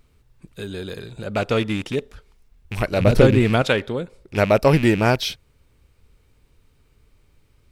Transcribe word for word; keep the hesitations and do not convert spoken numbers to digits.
Le, le, la bataille des clips. Ouais, la, la bataille, bataille des matchs avec toi. La bataille des matchs.